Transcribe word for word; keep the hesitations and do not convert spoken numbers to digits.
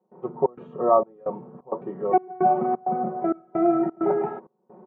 of course, are on the um, plucking of